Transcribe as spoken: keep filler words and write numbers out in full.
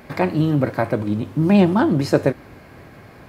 Kan ingin berkata begini, memang bisa terjadi.